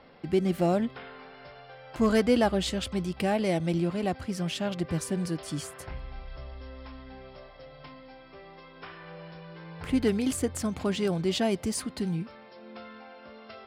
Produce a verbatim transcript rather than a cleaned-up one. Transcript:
des bénévoles pour aider la recherche médicale et améliorer la prise en charge des personnes autistes. Plus de mille sept cents projets ont déjà été soutenus